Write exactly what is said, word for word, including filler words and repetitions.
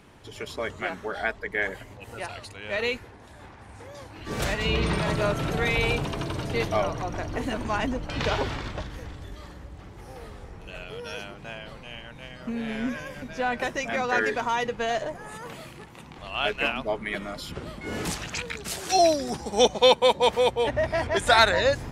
It's just like, man, yeah. we're at the gate. Yeah. Actually, yeah. Ready? Ready? We're gonna go three, two. Oh, oh okay. Never mind. Go. No, no, no, no, no, mm. no, no. Junk, I think I'm you're very... lagging behind a bit. Well, I don't involve me in this. Oh! Is that it?